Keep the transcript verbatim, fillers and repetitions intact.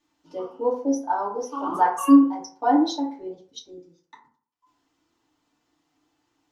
der Kurfürst August von Sachsen als polnischer König bestätigt.